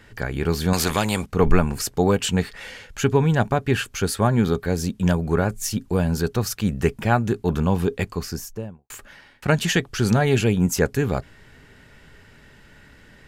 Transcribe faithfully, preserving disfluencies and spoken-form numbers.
i rozwiązywaniem problemów społecznych, przypomina papież w przesłaniu z okazji inauguracji O N Z-owskiej dekady odnowy ekosystemów. Franciszek przyznaje, że inicjatywa